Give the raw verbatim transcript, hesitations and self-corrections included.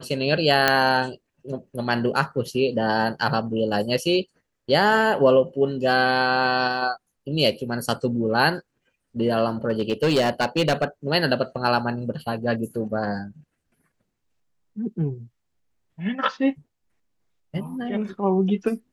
senior yang nge- ngemandu aku sih, dan alhamdulillahnya sih ya walaupun gak ini ya cuman satu bulan di dalam proyek itu ya, tapi dapat lumayan dapat pengalaman yang berharga gitu bang. Mm-mm. Enak sih. Oke Enak. lah kalau begitu.